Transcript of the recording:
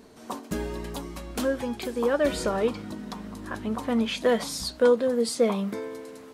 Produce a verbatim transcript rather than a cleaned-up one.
Moving to the other side, having finished this, we'll do the same.